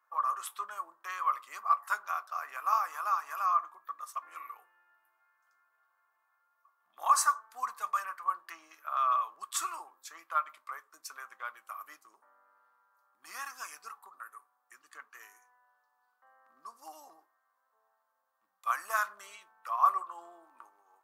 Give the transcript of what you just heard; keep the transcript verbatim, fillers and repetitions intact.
వాడు అరుస్తూనే ఉంటే వాళ్ళకి ఏం అర్థం కాక ఎలా ఎలా ఎలా అనుకుంటున్న సమయంలో మోసపూరితమైనటువంటి ఉచ్చులు చేయటానికి ప్రయత్నించలేదు కానీ దావీదు నేరుగా ఎదుర్కొన్నాడు. ఎందుకంటే నువ్వు బళ్ళాన్ని డాలును నువ్వు